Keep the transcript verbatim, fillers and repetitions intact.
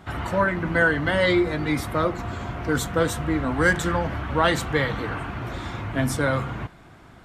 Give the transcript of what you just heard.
According to Mary May and these folks, there's supposed to be an original rice bed here. And so